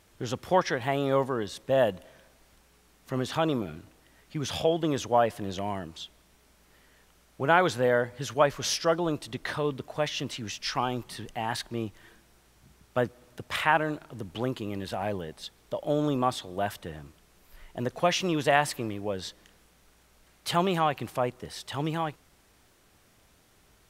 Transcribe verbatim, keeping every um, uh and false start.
There's a portrait hanging over his bed from his honeymoon. He was holding his wife in his arms. When I was there, his wife was struggling to decode the questions he was trying to ask me by the pattern of the blinking in his eyelids, the only muscle left to him. And the question he was asking me was, tell me how I can fight this. Tell me how I